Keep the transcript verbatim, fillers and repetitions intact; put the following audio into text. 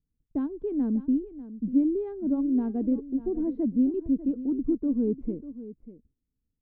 টাংকে নামটি জেলিয়াংরং নাগাদের উপভাষা জেমি থেকে উদ্ভূত হয়েছে।